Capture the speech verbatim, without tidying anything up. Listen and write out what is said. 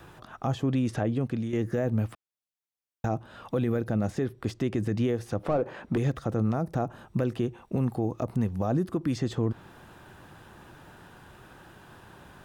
आशूरी ईसाइयों के लिए गैर महफूज था। ओलिवर का न सिर्फ किश्ती के जरिए सफ़र बेहद ख़तरनाक था, बल्कि उनको अपने वालिद को पीछे छोड़